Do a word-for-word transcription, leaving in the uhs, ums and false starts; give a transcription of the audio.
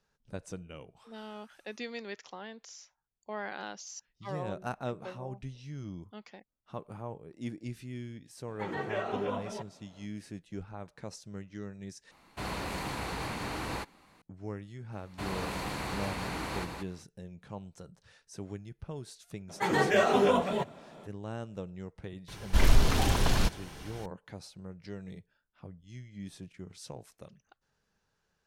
That's a no. No. Uh, do you mean with clients or as? Yeah. Uh, uh, how do you? Okay. How how if if you sort of have the license, you use it, you have customer journeys where you have your landing pages and content. So when you post things, they land on your page and into your customer journey. How you use it yourself then?